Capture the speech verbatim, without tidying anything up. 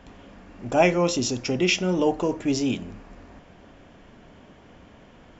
Gyros IS A Traditional Local Cuisine